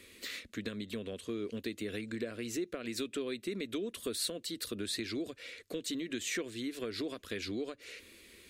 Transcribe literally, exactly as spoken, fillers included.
Plus d'un million d'entre eux ont été régularisés par les autorités, mais d'autres, sans titre de séjour, continuent de survivre jour après jour.